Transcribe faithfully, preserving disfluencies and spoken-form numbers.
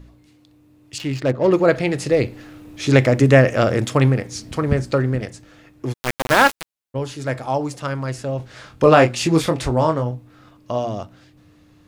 she's like, oh, look what I painted today. She's like, I did that uh, in twenty minutes, twenty minutes, thirty minutes. It was like math, bro. She's like, I always time myself. But like, she was from Toronto. Uh,